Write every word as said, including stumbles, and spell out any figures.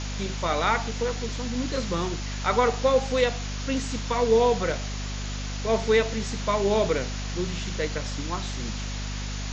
que falar que foi a produção de muitas mãos. Agora, qual foi a principal obra? Qual foi a principal obra do distrito da Itaci? Um açude.